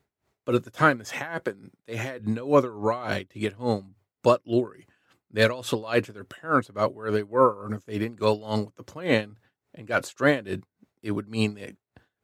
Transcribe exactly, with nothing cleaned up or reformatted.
But at the time this happened, they had no other ride to get home but Lori. They had also lied to their parents about where they were, and if they didn't go along with the plan and got stranded, it would mean that